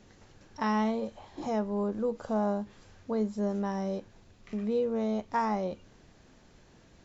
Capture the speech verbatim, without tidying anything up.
I have looked with my very eye